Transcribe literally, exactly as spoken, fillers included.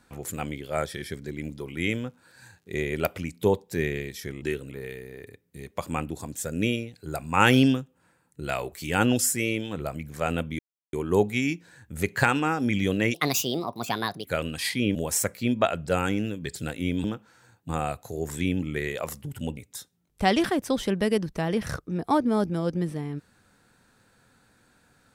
באופנה מהירה שיש הבדלים גדולים, לפליטות של דרן, לפחמן דו-חמצני, למים, לאוקיינוסים, למגוון הביולוגי, וכמה מיליוני אנשים, או כמו שאמרת, בעיקר נשים, מועסקים בה עדיין בתנאים הקרובים לעבדות מודית. תהליך הייצור של בגד הוא תהליך מאוד מאוד מאוד מזהם.